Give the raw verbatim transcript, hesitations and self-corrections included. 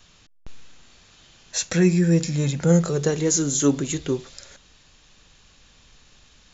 спрыгивает ли ребенок когда лезут зубы ютуб